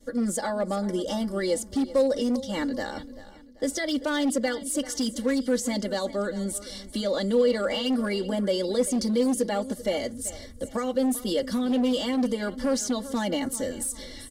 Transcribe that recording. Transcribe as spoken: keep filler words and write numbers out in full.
Albertans are among the angriest people in Canada. The study finds about sixty-three percent of Albertans feel annoyed or angry when they listen to news about the feds, the province, the economy, and their personal finances.